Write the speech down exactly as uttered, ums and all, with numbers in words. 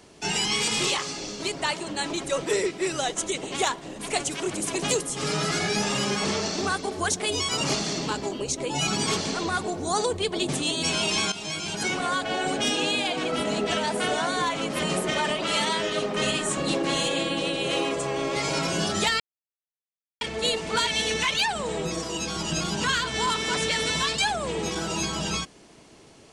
Я летаю на метелочке. Я скачу, крутюсь, вертюсь. Могу кошкой, могу мышкой, могу голубем лететь. Могу девицей, красавицей, с парнями песни петь. Я ярким пламенем горю, кого по свету молю.